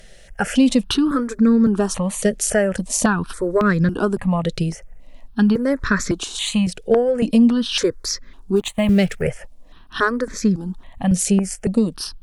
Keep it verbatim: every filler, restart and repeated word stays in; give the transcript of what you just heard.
A fleet of two hundred Norman vessels set sail to the south for wine and other commodities, and in their passage seized all the English ships which they met with, hanged the seamen, and seized the goods.